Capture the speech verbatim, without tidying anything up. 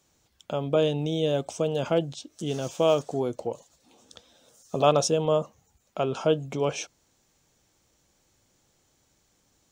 ambaye nia ya kufanya haj inafaa kuwekwa. Allah anasema al-hajj wa